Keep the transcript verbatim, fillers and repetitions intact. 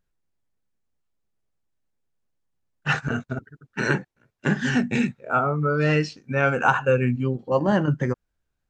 يا عم ماشي، نعمل احلى ريفيو والله. انا انت